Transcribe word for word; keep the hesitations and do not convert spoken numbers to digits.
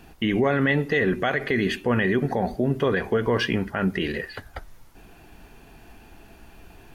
Igualmente el parque dispone de un conjunto de juegos infantiles.